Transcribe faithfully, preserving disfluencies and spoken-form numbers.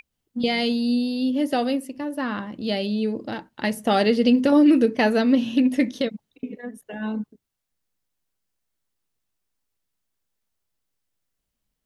E aí resolvem se casar. E aí o- a, a história gira em torno do casamento, que é muito engraçado.